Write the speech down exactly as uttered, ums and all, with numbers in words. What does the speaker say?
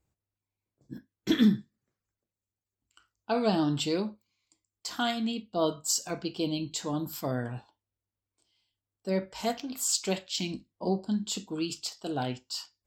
Around you, tiny buds are beginning to unfurl, their petals stretching open to greet the light.